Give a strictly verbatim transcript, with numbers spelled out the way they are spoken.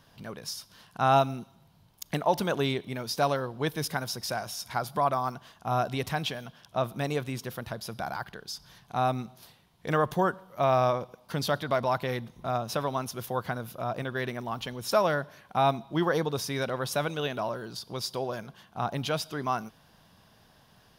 notice. Um, And ultimately, you know, Stellar, with this kind of success, has brought on uh, the attention of many of these different types of bad actors. Um, in a report uh, constructed by Blockade uh, several months before kind of uh, integrating and launching with Stellar, um, we were able to see that over seven million dollars was stolen uh, in just three months.